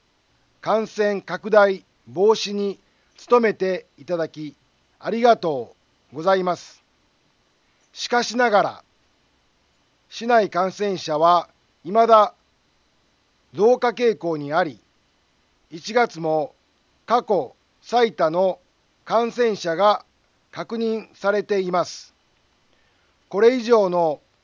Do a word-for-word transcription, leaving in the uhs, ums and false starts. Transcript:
感染拡大防止に努めていただき、ありがとうございます。しかしながら、市内感染者はいまだ増加傾向にあり、いちがつも過去最多の感染者が確認されています。これ以上の